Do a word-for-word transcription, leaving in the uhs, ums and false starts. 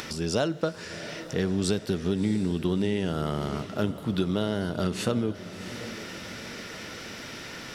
Des Alpes, et vous êtes venu nous donner un, un coup de main, un fameux